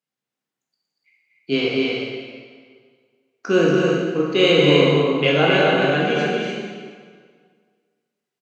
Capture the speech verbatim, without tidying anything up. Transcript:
예, 예. 그, 그때 뭐, 메가나, 메갈리시?